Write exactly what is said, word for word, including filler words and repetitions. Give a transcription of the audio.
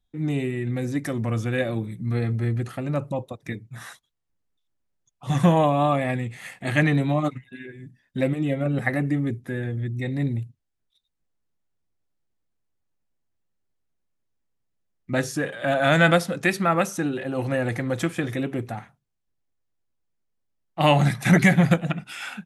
ابني المزيكا البرازيلية قوي ب... ب... بتخلينا تنطط كده. اه اه يعني اغاني نيمار، آه، لامين يامال، الحاجات دي بت... بتجنني. بس آه، انا بسمع، تسمع بس ال- الاغنية لكن ما تشوفش الكليب بتاعها. اه الترجمة.